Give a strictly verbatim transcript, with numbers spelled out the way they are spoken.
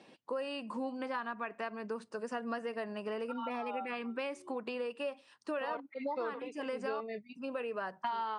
कोई घूमने जाना पड़ता है अपने दोस्तों के साथ मज़े करने के लिए, लेकिन पहले के हाँ। टाइम पे स्कूटी लेके थोड़ा और मोमो खाने छोटी-सी चले जाओ, चीज़ों में भी इतनी बड़ी बात थी। हाँ।